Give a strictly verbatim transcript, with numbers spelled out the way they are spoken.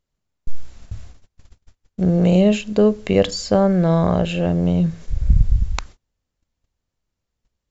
между персонажами